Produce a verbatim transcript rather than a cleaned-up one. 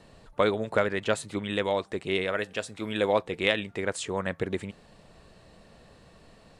Poi comunque avrete già sentito mille volte che avrete già sentito mille volte che è l'integrazione per definizione